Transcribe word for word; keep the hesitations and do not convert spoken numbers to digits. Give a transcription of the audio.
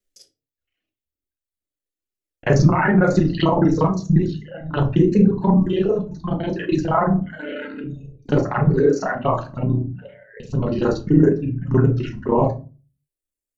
Zum einen, dass ich glaube, ich sonst nicht nach Peking gekommen wäre, muss man ganz ehrlich sagen. Das andere ist einfach, ich sag mal, dieser Spirit im Olympischen Dorf.